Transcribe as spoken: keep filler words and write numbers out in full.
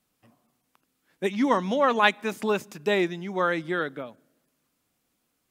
That you are more like this list today than you were a year ago.